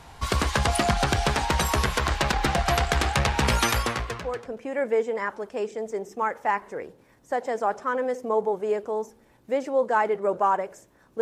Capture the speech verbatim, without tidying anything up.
Support computer vision applications in smart factory, such as autonomous mobile vehicles, visual guided robotics,